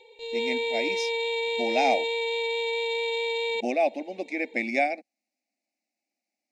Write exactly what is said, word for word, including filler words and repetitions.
en el país volado. Volado. Todo el mundo quiere pelear.